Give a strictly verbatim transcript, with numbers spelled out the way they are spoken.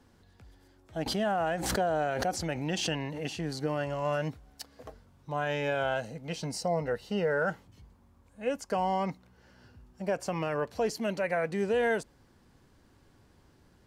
Like, yeah, I've uh, got some ignition issues going on. My uh, ignition cylinder here, it's gone. I got some uh, replacement I gotta do there.